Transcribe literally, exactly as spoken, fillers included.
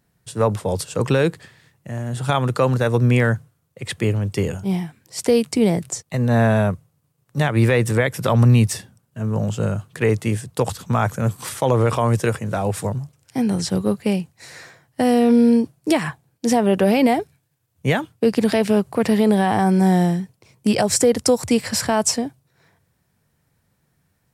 Als het wel bevalt, is ook leuk. Uh, zo gaan we de komende tijd wat meer experimenteren. Ja, stay tuned. En uh, ja, wie weet werkt het allemaal niet. Dan hebben we onze creatieve tocht gemaakt. En dan vallen we gewoon weer terug in de oude vorm. En dat is ook oké. Okay. Um, ja, dan zijn we er doorheen, hè? Ja. Wil ik je nog even kort herinneren aan uh, die Elfstedentocht die ik ga schaatsen?